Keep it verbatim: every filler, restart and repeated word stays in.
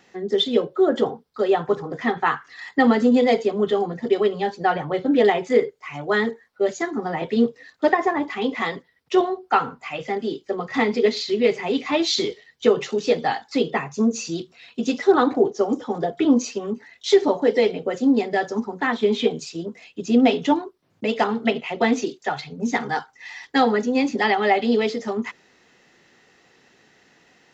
则是有各种各样不同的看法。那么今天在节目中，我们特别为您邀请到两位分别来自台湾和香港的来宾，和大家来谈一谈中港台三地怎么看这个十月才一开始就出现的最大惊奇，以及特朗普总统的病情是否会对美国今年的总统大选选情以及美中美港美台关系造成影响呢？那我们今天请到两位来宾，一位是从